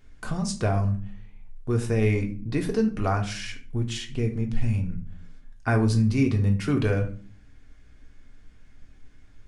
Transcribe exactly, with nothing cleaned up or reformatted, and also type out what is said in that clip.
cast down with a diffident blush which gave me pain. I was indeed an intruder.